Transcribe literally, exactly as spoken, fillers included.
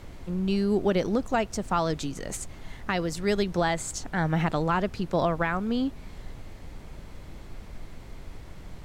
knew what it looked like to follow Jesus. I was really blessed. Um, I had a lot of people around me